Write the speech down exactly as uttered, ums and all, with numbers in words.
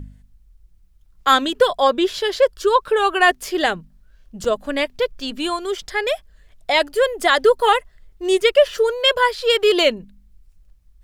আমি তো অবিশ্বাসে চোখ রগড়াচ্ছিলাম যখন একটা টিভি অনুষ্ঠানে একজন জাদুকর নিজেকে শূন্যে ভাসিয়ে দিলেন!